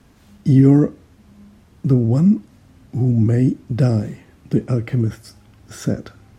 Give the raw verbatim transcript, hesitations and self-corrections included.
"You're the one who may die," the alchemist said.